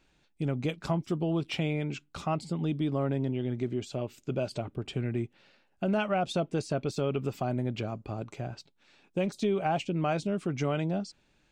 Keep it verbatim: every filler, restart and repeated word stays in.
you know, get comfortable with change, constantly be learning, and you're going to give yourself the best opportunity. And that wraps up this episode of the Finding a Job podcast. Thanks to Ashton Meisner for joining us.